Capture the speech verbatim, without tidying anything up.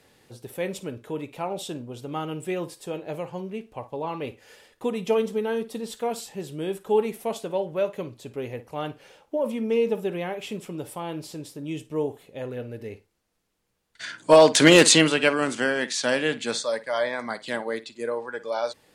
As defenceman Cody Carlson was the man unveiled to an ever-hungry Purple Army. Cody joins me now to discuss his move. Cody, first of all, welcome to Braehead Clan. What have you made of the reaction from the fans since the news broke earlier in the day? Well, to me it seems like everyone's very excited, just like I am. I can't wait to get over to Glasgow.